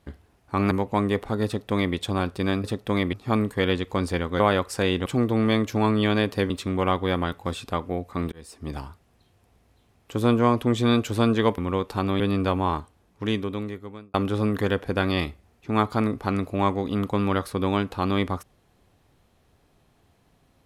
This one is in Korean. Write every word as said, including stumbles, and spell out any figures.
한남북관계 파괴 책동에 미쳐 날뛰는 책동의 현 괴뢰집권 세력과 역사의 이름 총동맹 중앙위원회 대비 징벌하고야 말 것이라고 강조했습니다. 조선중앙통신은 조선직업으로 단호 연인 담아 우리 노동계급은 남조선 괴뢰패당의 흉악한 반공화국 인권모략 소동을 단호히 박